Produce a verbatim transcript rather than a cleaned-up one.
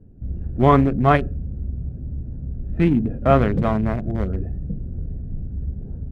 one that might feed others on that word.